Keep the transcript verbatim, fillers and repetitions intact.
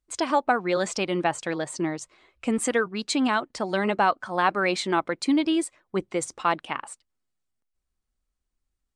To help our real estate investor listeners, consider reaching out to learn about collaboration opportunities with this podcast.